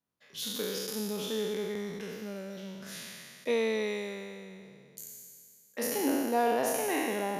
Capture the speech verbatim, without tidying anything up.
Súper, no sé, yo creo que impresionante. Eh, es que no, la verdad es que me agrada